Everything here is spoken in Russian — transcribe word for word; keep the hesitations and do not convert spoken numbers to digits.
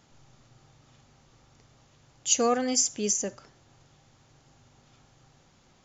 черный список